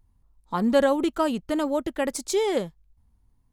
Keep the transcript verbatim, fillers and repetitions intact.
அந்த ரவுடிக்கா இத்தன ஓட்டு கிடைச்சுச்சு?